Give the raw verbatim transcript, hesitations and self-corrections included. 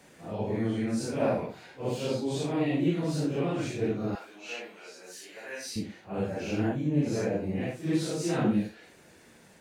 obowiązujące prawo. Podczas głosowania nie koncentrowano się tylko na wydłużeniu prezydenckiej kadencji, ale także na innych zagadnieniach, w tym socjalnych.